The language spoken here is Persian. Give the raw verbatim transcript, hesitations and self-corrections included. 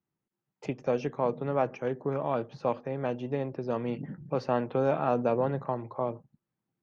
تیتراژ کارتون بچه‌های کوه آلپ ساخته مجید انتظامی با سنتور اردوان کامکار.